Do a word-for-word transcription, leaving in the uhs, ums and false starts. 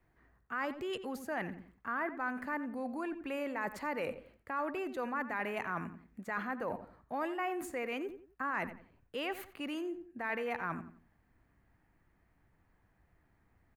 IT ᱩᱥᱟᱹᱱ ᱟᱨ ᱵᱟᱝᱠᱷᱟᱱ Google play ᱞᱟᱪᱷᱟ ᱨᱮ ᱠᱟᱹᱣᱰᱤ ᱡᱚᱢᱟ ᱫᱟᱲᱮᱭᱟᱜ ᱟᱢ ᱡᱟᱦᱟᱸ ᱫᱚ ᱚᱱᱞᱟᱭᱤᱱ ᱥᱮᱨᱮᱧ ᱟᱨ ᱮᱯᱷ ᱠᱤᱨᱤᱧ ᱫᱟᱲᱮᱭᱟᱜ ᱟᱢ ᱾